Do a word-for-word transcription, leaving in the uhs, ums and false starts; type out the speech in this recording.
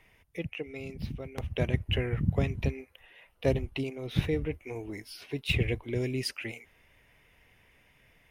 It remains one of director Quentin Tarantino's favorite movies, which he regularly screens.